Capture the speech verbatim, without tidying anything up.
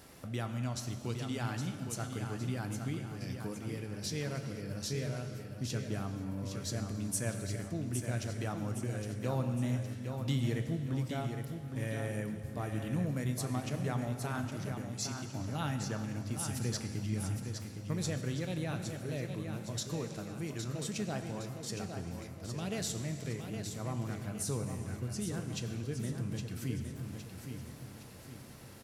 Abbiamo i nostri quotidiani, un sacco di quotidiani qui, eh, Corriere della Sera, Corriere della Sera, qui abbiamo sempre un inserto di Repubblica, abbiamo eh, Donne di Repubblica, eh, un paio di numeri, insomma abbiamo tanti, abbiamo i siti online, abbiamo le notizie fresche che girano. Come sempre gli radiati leggono, ascoltano, vedono la società e poi se la commentano. Ma adesso mentre cercavamo una canzone da consigliarvi ci è venuto in mente un vecchio film.